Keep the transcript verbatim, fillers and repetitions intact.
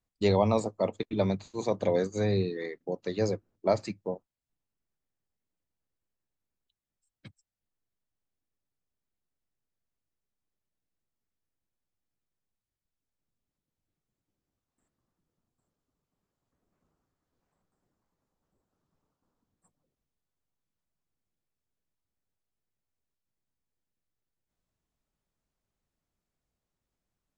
llegaban a sacar filamentos a través de botellas de plástico.